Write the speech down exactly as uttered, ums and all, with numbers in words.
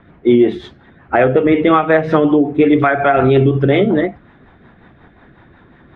Isso. Aí eu também tenho uma versão do que ele vai para a linha do trem, né?